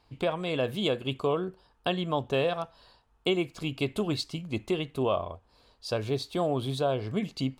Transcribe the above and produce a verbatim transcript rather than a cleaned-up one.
qui permet la vie agricole, alimentaire, électrique et touristique des territoires. Sa gestion aux usages multiples